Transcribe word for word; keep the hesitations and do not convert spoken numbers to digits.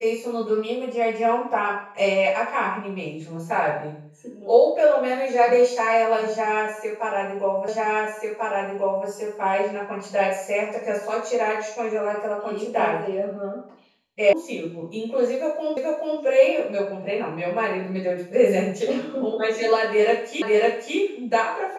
Isso no domingo de adiantar, eh, a carne mesmo, sabe. Sim. Ou pelo menos já deixar ela já separada igual já separada igual você faz na quantidade certa, que é só tirar e descongelar aquela E quantidade. fazer, aham. É, consigo. Inclusive eu com eu comprei eu comprei não, meu marido me deu de presente uma geladeira que geladeira que dá pra